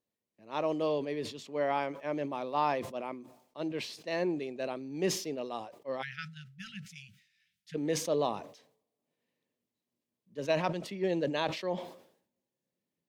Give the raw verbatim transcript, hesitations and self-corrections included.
And I don't know, maybe it's just where I am in my life, but I'm understanding that I'm missing a lot, or I have the ability to miss a lot. Does that happen to you in the natural?